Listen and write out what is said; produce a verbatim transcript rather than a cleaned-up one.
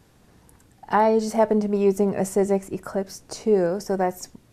I just happen to be using a Sizzix Eclipse two, so that's